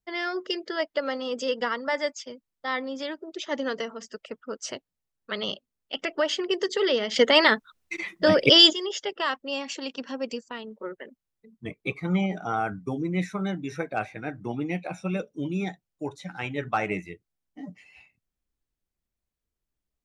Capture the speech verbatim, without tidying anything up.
এখানেও কিন্তু একটা মানে যে গান বাজাচ্ছে তার নিজেরও কিন্তু স্বাধীনতায় হস্তক্ষেপ হচ্ছে। মানে একটা কোয়েশ্চেন কিন্তু চলেই আসে, তাই না? তো না এ- এই জিনিসটাকে আপনি আসলে কিভাবে ডিফাইন করবেন? না, এখানে ডোমিনেশনের বিষয়টা আসে না। ডোমিনেট আসলে উনি করছে আইনের বাইরে যে। হ্যাঁ,